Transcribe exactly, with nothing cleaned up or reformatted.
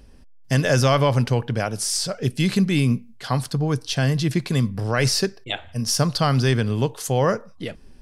And as I've often talked about, it's so, if you can be comfortable with change, if you can embrace it yeah. and sometimes even look for it, yeah.